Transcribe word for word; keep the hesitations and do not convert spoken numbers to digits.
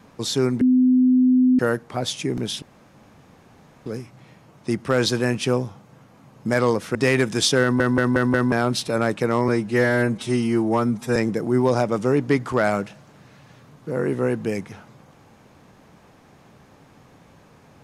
will soon be Kirk posthumously the Presidential Medal of Freedom. The date of the ceremony announced, and I can only guarantee you one thing, that we will have a very big crowd, very, very big.